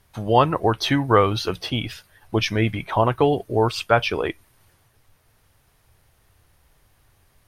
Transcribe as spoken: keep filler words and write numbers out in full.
one or two rows of teeth, which may be conical or spatulate.